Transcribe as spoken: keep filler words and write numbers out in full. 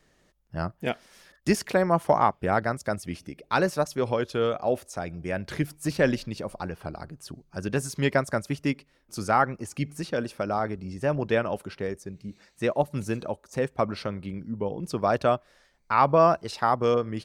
Ja. ja. Disclaimer vorab, ja, ganz, ganz wichtig. Alles, was wir heute aufzeigen werden, trifft sicherlich nicht auf alle Verlage zu. Also das ist mir ganz, ganz wichtig zu sagen. Es gibt sicherlich Verlage, die sehr modern aufgestellt sind, die sehr offen sind, auch Self-Publishern gegenüber und so weiter. Aber ich habe mich